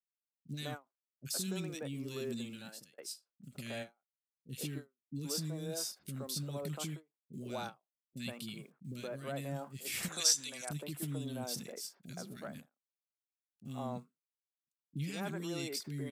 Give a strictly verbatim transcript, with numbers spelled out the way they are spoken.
Now, now assuming, assuming that you live in the United States, okay? okay? If you're listening to this from some other country, wow, thank you. But, but right now, if you're listening, I think you're from the United States as of right now. Um, you haven't really experienced